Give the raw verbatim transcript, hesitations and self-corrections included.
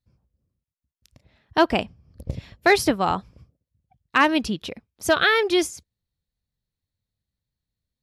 Okay, first of all, I'm a teacher, so I'm just